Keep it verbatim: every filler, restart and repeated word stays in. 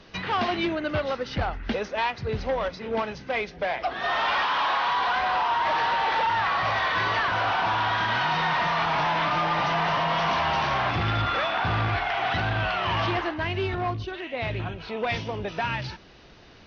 Calling you in the middle of a show. It's actually his horse. He wants his face back. She has a ninety-year-old sugar daddy. She's waiting for him to die.